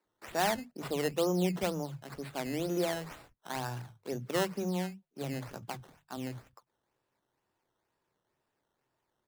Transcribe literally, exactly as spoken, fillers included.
y sobre todo mucho amor a sus familias, a el prójimo y a nuestra patria, a México.